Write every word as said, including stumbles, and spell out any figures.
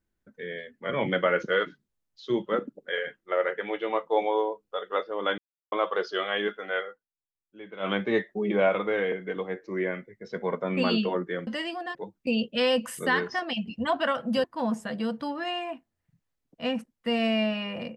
Eh, bueno, me parece súper. Eh, la verdad es que es mucho más cómodo dar clases online con la presión ahí de tener literalmente que cuidar de, de los estudiantes que se portan mal todo Sí, el yo tiempo. te digo una, sí, Entonces, exactamente. No, pero yo cosa, yo tuve, este,